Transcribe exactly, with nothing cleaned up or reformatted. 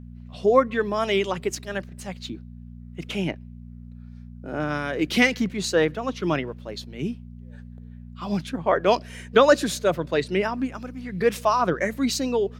hoard your money like it's going to protect you. It can't. Uh, it can't keep you safe. Don't let your money replace me. I want your heart. Don't, don't let your stuff replace me. I'll be, I'm going to be your good father every single